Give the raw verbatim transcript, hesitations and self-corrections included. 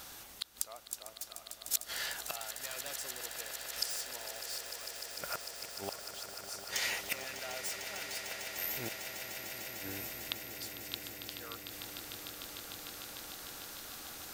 Dot, dot, dot. Uh, now that's a little bit small, so not large. And uh, sometimes character